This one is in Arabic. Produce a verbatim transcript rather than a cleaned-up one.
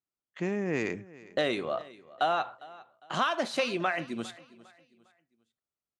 أوكي. أيوه. آآ هذا الشيء ما عندي مشكلة.